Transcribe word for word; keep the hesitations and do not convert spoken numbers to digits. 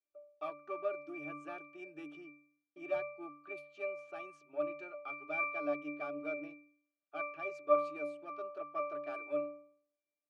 October दुई हजार तीन देखि इराकको क्रिस्चियन साइन्स मोनिटर अखबारका लागि काम गर्ने अट्ठाइस वर्षीय स्वतन्त्र पत्रकार हुन्।